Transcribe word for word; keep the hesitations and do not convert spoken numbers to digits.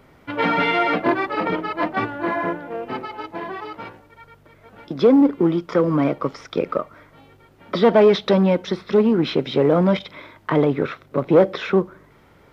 Idziemy ulicą Majakowskiego. Drzewa jeszcze nie przystroiły się w zieloność, ale już w powietrzu